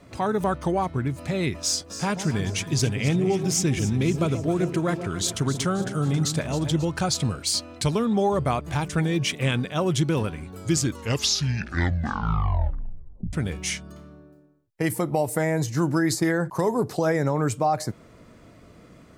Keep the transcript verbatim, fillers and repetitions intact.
Part of our cooperative pays. Patronage is an annual decision made by the Board of Directors to return earnings to eligible customers. To learn more about patronage and eligibility, visit F C M. Patronage. Hey, football fans, Drew Brees here. Kroger Play and Owner's Box